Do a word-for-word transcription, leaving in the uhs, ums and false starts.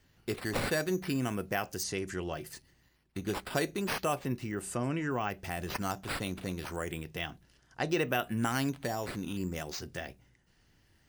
If you're seventeen, I'm about to save your life. Because typing stuff into your phone or your iPad is not the same thing as writing it down. I get about nine thousand emails a day.